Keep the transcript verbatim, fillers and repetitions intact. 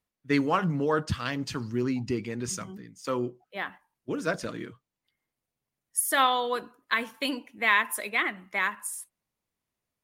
they wanted more time to really dig into something. Mm-hmm. So yeah, what does that tell you? So I think that's, again, that's